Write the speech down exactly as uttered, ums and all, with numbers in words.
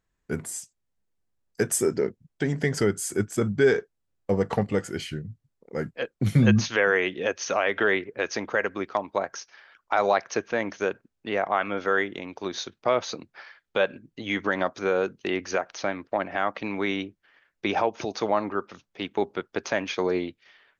It's it's a, don't you think so? It's it's a bit of a complex issue. Like It, it's very, it's, I agree, it's incredibly complex. I like to think that, yeah, I'm a very inclusive person, but you bring up the the exact same point. How can we be helpful to one group of people, but potentially